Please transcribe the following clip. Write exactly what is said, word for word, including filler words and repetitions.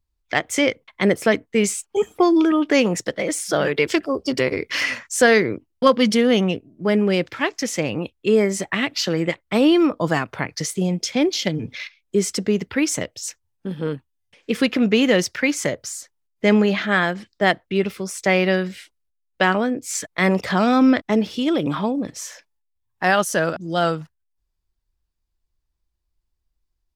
That's it. And it's like these simple little things, but they're so difficult to do. So what we're doing when we're practicing is actually the aim of our practice, the intention is to be the precepts. Mm-hmm. If we can be those precepts, then we have that beautiful state of balance and calm and healing, wholeness. I also love